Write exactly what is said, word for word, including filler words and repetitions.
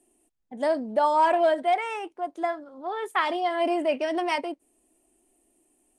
मतलब दौर बोलते हैं ना एक, मतलब वो सारी मेमोरीज देखे, मतलब मैं तो